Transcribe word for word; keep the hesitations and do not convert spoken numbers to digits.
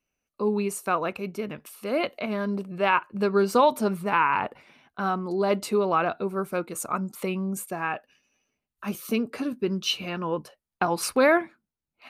always felt like I didn't fit, and that the result of that um, led to a lot of overfocus on things that I think could have been channeled elsewhere.